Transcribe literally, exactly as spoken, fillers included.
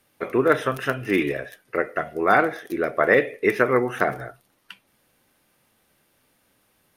Les obertures són senzilles, rectangulars i la paret és arrebossada.